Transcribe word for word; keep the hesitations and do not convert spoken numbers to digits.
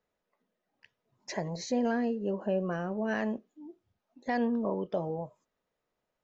陳師奶要去馬灣欣澳道